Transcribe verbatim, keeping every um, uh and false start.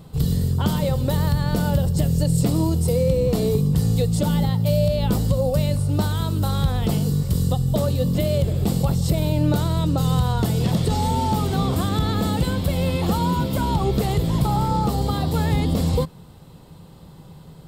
I am out of chances to take. You try to influence my mind, but all you did was change my mind. I don't know how to be heartbroken.